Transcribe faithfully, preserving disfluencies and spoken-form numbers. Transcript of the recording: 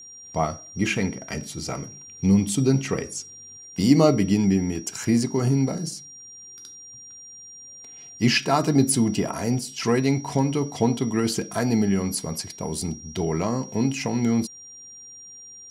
ein paar Geschenke einzusammeln. Nun zu den Trades. Wie immer beginnen wir mit Risikohinweis. Ich starte mit C U T eins Trading Konto, Kontogröße eine Million zwanzigtausend Dollar und schauen wir uns